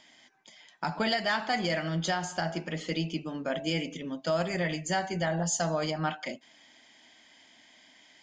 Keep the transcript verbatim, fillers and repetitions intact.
A quella data gli erano già stati preferiti i bombardieri trimotori realizzati dalla Savoia Marchetti.